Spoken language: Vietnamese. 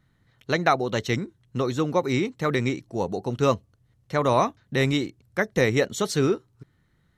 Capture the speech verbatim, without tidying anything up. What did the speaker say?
Lãnh đạo Bộ Tài chính, nội dung góp ý theo đề nghị của Bộ Công Thương. Theo đó, đề nghị cách thể hiện xuất xứ